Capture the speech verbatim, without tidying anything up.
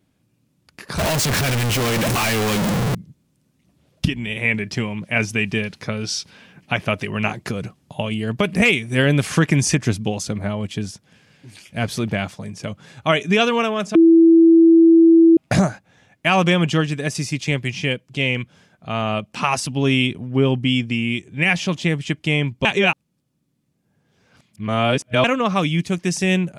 also kind of enjoyed Iowa getting it handed to them as they did, because I thought they were not good all year. But hey, they're in the frickin' Citrus Bowl somehow, which is absolutely baffling. So, all right, the other one I want to Alabama, Georgia, the S E C championship game, uh, possibly will be the national championship game. But yeah, uh, I don't know how you took this in.